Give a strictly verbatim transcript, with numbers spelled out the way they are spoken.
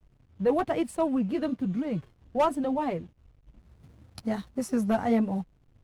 The water itself we give them to drink once in a while. Yeah, this is the I M O.